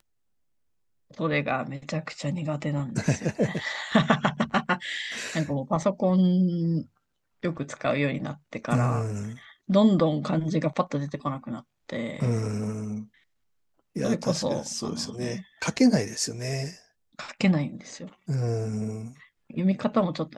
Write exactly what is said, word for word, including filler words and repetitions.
それがめちゃくちゃ苦手なんですよね。なんかもうパソコンよく使うようになってから、うん、どんどん漢字がパッと出てこなくなって、うん、いや、それこそ、確かにそうですよね。書けないですよね。書けないんですよ。うん、読み方もちょっと